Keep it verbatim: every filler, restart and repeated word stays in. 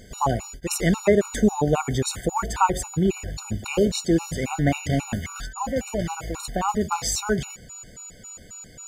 This innovative tool leverages four types of media to engage students and maintain interest. This is founded by Sergey.